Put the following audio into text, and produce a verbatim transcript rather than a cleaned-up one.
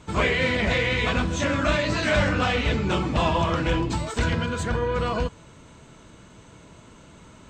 Way, hey, and up she rises early in the morning. Stick him in the scupper with a hose.